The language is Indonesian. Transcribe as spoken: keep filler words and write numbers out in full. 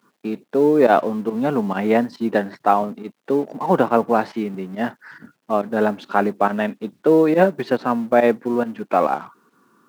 Itu ya untungnya lumayan sih dan setahun itu aku udah kalkulasi intinya, eee, dalam sekali panen itu ya bisa sampai puluhan juta lah.